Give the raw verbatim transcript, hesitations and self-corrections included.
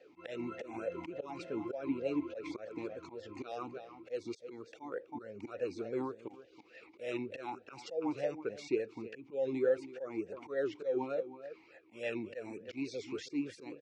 and, and people ask me, why do you name a place like that? Because God has a spare part, God has a miracle. And uh, that's all what happens, Sid. When people on the earth pray, the prayers go up, and uh, Jesus receives that